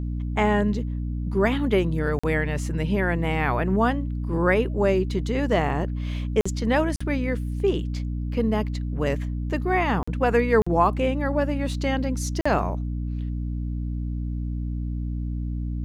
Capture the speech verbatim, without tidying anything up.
and grounding your awareness in the here and now. And one great way to do that is to notice where your feet connect with the ground, whether you're walking or whether you're standing still.